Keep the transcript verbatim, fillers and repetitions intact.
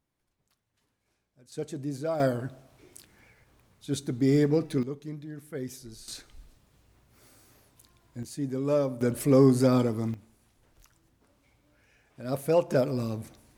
I had such a desire just to be able to look into your faces and see the love that flows out of them. And I felt that love.